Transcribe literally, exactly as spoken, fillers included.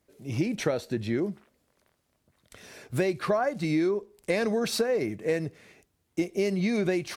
he trusted you. They cried to you and were saved, and in you they